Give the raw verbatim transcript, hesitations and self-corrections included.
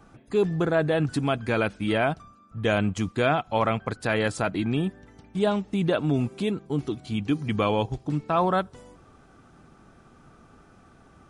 keberadaan jemaat Galatia dan juga orang percaya saat ini yang tidak mungkin untuk hidup di bawah hukum Taurat.